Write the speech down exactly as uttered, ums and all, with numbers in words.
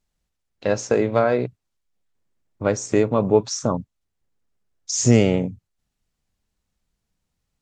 Essa aí vai, vai ser uma boa opção. Sim,